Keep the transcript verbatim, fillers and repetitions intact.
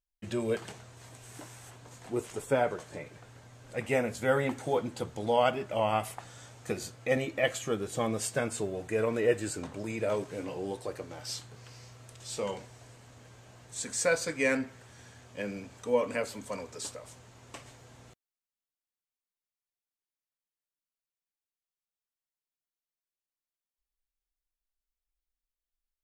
do it with the fabric paint. Again, it's very important to blot it off, because any extra that's on the stencil will get on the edges and bleed out, and it'll look like a mess. So, success again, and go out and have some fun with this stuff.